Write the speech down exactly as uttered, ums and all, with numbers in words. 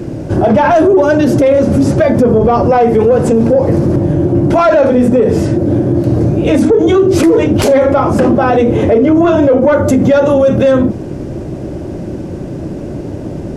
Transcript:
A guy who understands perspective about life and what's important. Part of it is this. It's when you truly care about somebody and you're willing to work together with them